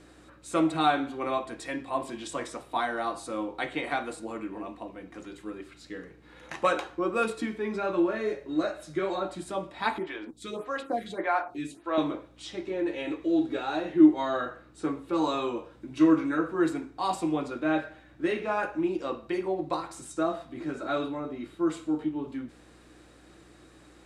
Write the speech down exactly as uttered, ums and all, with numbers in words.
sometimes when I'm up to ten pumps, it just likes to fire out, so I can't have this loaded when I'm pumping because it's really scary. But with those two things out of the way, let's go on to some packages. So the first package I got is from Chicken and Old Guy, who are some fellow Georgia Nerfers and awesome ones at that. They got me a big old box of stuff because I was one of the first four people to do